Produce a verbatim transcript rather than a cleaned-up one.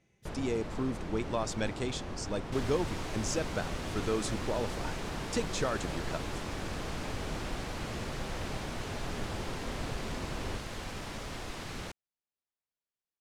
F D A-approved weight loss medications like Wegovy and Zepbound for those who qualify. Take charge of your health.